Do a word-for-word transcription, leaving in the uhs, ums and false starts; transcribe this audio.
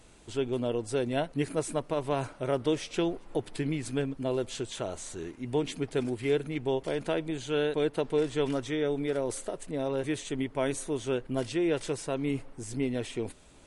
Bożego Narodzenia. Niech nas napawa radością, optymizmem na lepsze czasy i bądźmy temu wierni, bo pamiętajmy, że poeta powiedział, nadzieja umiera ostatnia, ale wierzcie mi Państwo, że nadzieja czasami zmienia się